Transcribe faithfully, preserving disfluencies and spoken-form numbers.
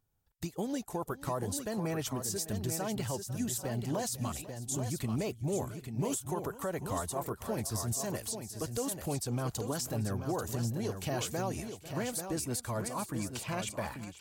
The only corporate card and spend management system designed to help you spend less money so you can make more. Most corporate credit cards offer points as incentives, but those points amount to less than their worth in real cash value. Ramps business cards offer you cash back,